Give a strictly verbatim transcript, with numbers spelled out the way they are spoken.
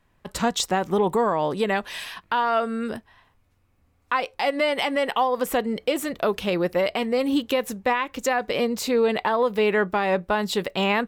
touch that little girl, you know. Um, I and then and then all of a sudden isn't okay with it, and then he gets backed up into an elevator by a bunch of ants